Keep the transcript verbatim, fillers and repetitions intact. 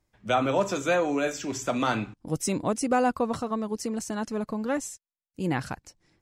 והמרוץ הזה הוא איזשהו סמן. רוצים עוד סיבה לעקוב אחר המרוצים לסנאט ולקונגרס? הנה אחת.